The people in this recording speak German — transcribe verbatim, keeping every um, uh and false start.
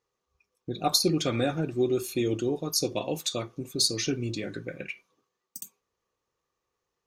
Mit absoluter Mehrheit wurde Feodora zur Beauftragten für Social Media gewählt.